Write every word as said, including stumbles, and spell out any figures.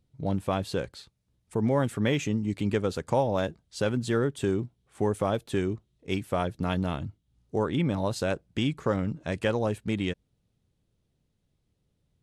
one five six. For more information, you can give us a call at seven zero two, four five two, eight five nine nine or email us at b crone at get a life media.